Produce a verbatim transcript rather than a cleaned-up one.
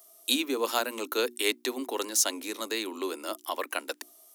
ഈ വ്യവഹാരങ്ങൾക്ക് ഏറ്റവും കുറഞ്ഞ സങ്കീർണ്ണതയേയുള്ളൂവെന്ന് അവർ കണ്ടെത്തി.